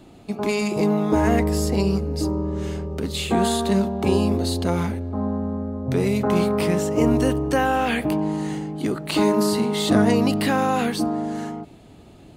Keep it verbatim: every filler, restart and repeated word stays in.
Be in magazines, but you still be my star, baby. Cause in the dark you can see shiny cars.